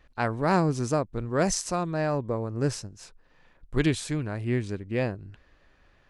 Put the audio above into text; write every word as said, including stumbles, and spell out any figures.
I rouses up and rests on my elbow and listens. Pretty soon I hears it again.